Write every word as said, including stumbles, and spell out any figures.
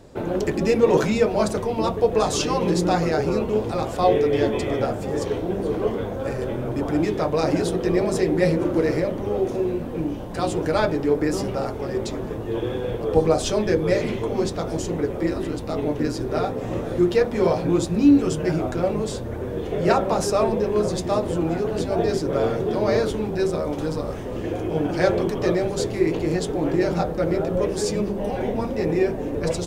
Epidemiologia mostra como a população está reagindo à falta de atividade física. Eh, me permite falar isso, temos em México, por exemplo, um, um caso grave de obesidade coletiva. A população de México está com sobrepeso, está com obesidade, e o que é pior, os ninhos mexicanos já passaram de los Estados Unidos em obesidade. Então é um, desa, um, desa, um reto que temos que, que responder rapidamente, produzindo como manter estas